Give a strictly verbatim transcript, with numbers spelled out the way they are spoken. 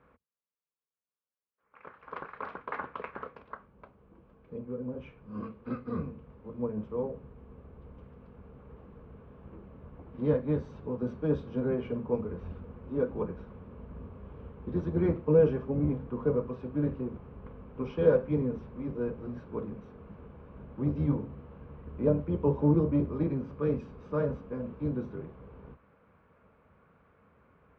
Thank you very much. Good morning to all. Dear guests of the Space Generation Congress, dear colleagues, it is a great pleasure for me to have a possibility to share opinions with uh, this audience. With you, young people who will be leading space, science and industry.